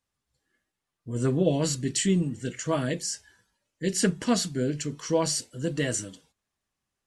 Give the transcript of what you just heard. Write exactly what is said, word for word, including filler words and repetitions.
With the wars between the tribes, it's impossible to cross the desert.